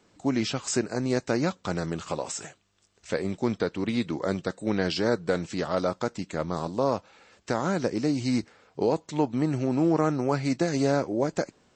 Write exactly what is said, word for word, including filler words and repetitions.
كل شخص أن يتيقن من خلاصه. فإن كنت تريد أن تكون جادا في علاقتك مع الله، تعال إليه واطلب منه نورا وهداية وتأكيد